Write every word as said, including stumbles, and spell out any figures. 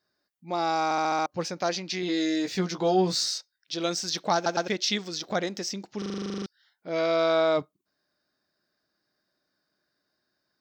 uma porcentagem de field goals, de lances de quadrado efetivos de quarenta e cinco por cento. Uh,